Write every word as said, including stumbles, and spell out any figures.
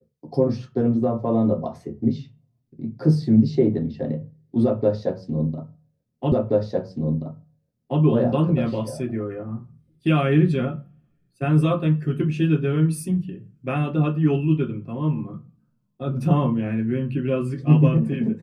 Konuştuklarımızdan falan da bahsetmiş. Kız şimdi şey demiş hani uzaklaşacaksın ondan. Abi, Uzaklaşacaksın ondan. abi Vay ondan niye arkadaş ya. bahsediyor ya? Ki ayrıca sen zaten kötü bir şey de dememişsin ki. Ben hadi hadi yollu dedim, tamam mı? Hadi tamam, yani benimki birazcık abartıydı.